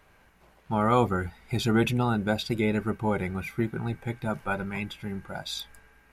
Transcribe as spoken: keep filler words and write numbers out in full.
Moreover, his original investigative reporting was frequently picked up by the mainstream press.